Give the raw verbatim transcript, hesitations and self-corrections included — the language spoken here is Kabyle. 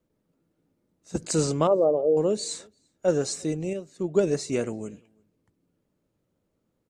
Tetteẓmaḍ ar ɣur-s, ad as-tiniḍ tugi ad as-yerwel.